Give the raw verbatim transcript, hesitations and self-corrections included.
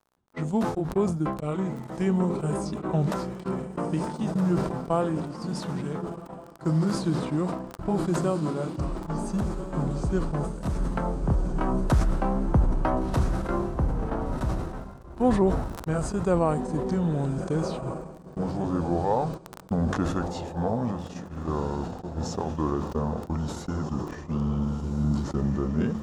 Je vous propose de parler de démocratie entière. Et qui de mieux pour parler de ce sujet que Monsieur Tur, professeur de latin ici au lycée français. Bonjour, merci d'avoir accepté mon invitation. Bonjour Déborah, donc effectivement je suis euh, professeur de latin au lycée depuis une dizaine d'années.